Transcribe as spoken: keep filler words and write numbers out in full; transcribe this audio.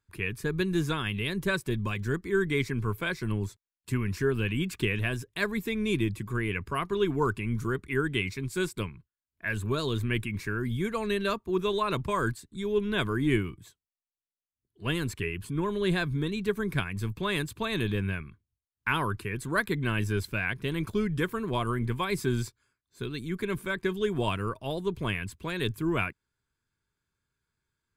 Kits have been designed and tested by drip irrigation professionals to ensure that each kit has everything needed to create a properly working drip irrigation system, as well as making sure you don't end up with a lot of parts you will never use. Landscapes normally have many different kinds of plants planted in them. Our kits recognize this fact and include different watering devices so that you can effectively water all the plants planted throughout